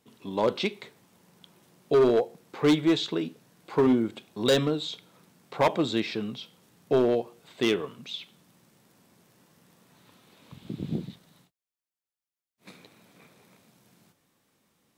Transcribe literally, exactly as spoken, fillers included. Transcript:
logic or previously proved lemmas, propositions, or theorems.